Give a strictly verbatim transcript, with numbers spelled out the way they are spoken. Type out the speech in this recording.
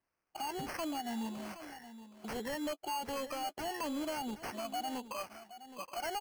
神様なのに、自分の行動がどんな未来につながるのかわからな